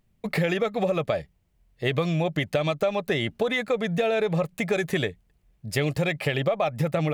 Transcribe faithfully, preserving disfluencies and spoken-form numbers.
ମୁଁ ଖେଳିବାକୁ ଭଲପାଏ, ଏବଂ ମୋ ପିତାମାତା ମୋତେ ଏପରି ଏକ ବିଦ୍ୟାଳୟରେ ଭର୍ତ୍ତି କରିଥିଲେ ଯେଉଁଠାରେ ଖେଳିବା ବାଧ୍ୟତାମୂଳକ।